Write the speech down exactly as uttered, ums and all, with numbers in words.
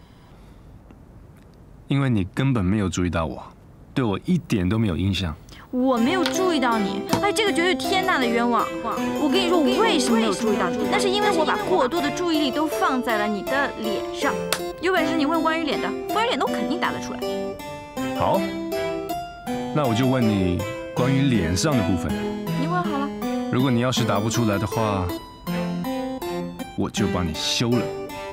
因为你根本没有注意到我，对我一点都没有印象。我没有注意到你，哎，这个绝对天大的冤枉！我跟你说，我为什么没有注意到你？那是因为我把过多的注意力都放在了你的脸上。有本事你问关于脸的，关于脸的我肯定答得出来。好，那我就问你关于脸上的部分。你问好了。如果你要是答不出来的话，我就把你休了。